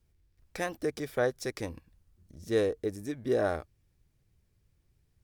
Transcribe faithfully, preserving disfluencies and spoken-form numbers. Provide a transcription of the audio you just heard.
Kentucky Fried Chicken yɛ edzidibea a